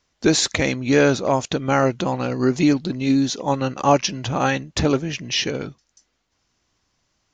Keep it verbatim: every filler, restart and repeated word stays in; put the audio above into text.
This came years after Maradona revealed the news on an Argentine television show.